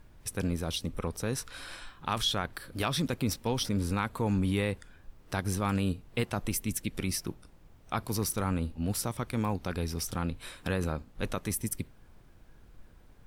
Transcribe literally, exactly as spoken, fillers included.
westernizačný proces. Avšak ďalším takým spoločným znakom je tzv. Etatistický prístup. Ako zo strany Mustafa Kemalu, tak aj zo strany Reza. Etatistický